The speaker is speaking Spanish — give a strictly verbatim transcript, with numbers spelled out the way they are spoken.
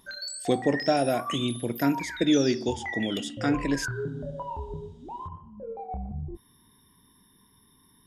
Fue portada en importantes periódicos como Los Angeles